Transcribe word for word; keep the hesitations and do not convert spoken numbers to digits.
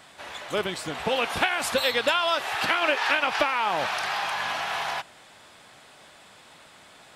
Livingston, bullet pass to Iguodala, count it, and a foul.